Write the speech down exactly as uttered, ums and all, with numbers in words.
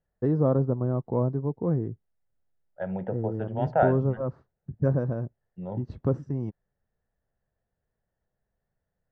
Seis horas da manhã eu acordo e vou correr. É muita força É, a de minha vontade, esposa, né? ela- e Não? tipo assim,